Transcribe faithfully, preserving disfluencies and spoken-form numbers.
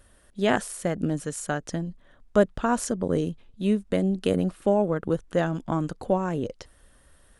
"Yes," said Missus Sutton, "but possibly you've been getting forward with them on the quiet."